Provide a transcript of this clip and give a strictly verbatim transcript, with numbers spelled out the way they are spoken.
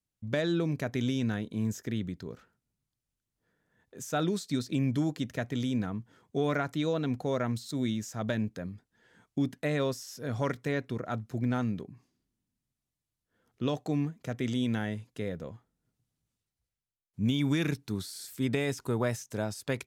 Bellum Catilinae inscribitur. Sallustius inducit Catilinam orationem coram suis habentem, ut eos hortetur ad pugnandum. Locum Catilinae cedo. Ni virtus fidesque vestra specta